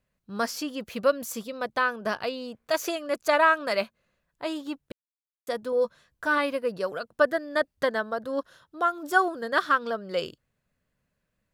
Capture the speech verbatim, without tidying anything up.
ꯃꯁꯤꯒꯤ ꯐꯤꯚꯝꯁꯤꯒꯤ ꯃꯇꯥꯡꯗ ꯑꯩ ꯇꯁꯦꯡꯅ ꯆꯔꯥꯡꯅꯔꯦ꯫ ꯑꯩꯒꯤ ꯄꯦꯟꯁ ꯑꯗꯨ ꯀꯥꯏꯔꯒ ꯌꯧꯔꯛꯄꯗ ꯅꯠꯇꯅ ꯃꯗꯨ ꯃꯥꯡꯖꯧꯅꯅ ꯍꯥꯡꯂꯝꯂꯦ꯫